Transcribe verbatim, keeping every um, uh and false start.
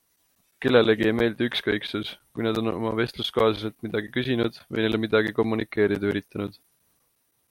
Kellelegi ei meeldi ükskõiksus, kui nad on oma vestluskaaslaselt midagi küsinud või neile midagi kommunikeerida üritanud.